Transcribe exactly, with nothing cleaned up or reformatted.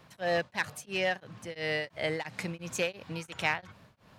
partir de la communauté musicale